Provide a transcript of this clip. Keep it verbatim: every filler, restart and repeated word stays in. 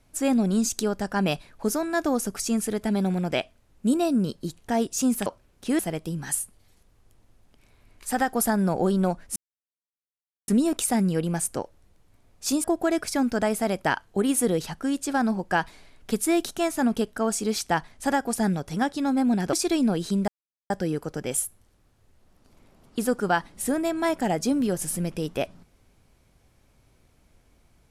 物への認識を高め、保存などを促進するためのもので、にねんにいっかい審査と給付されています。貞子さんの甥の住幸さんによりますと、新子コレクションと題された折り鶴ひゃくいちわのほか、血液検査の結果を記した貞子さんの手書きのメモなど種類の遺品だったということです。遺族は数年前から準備を進めていて、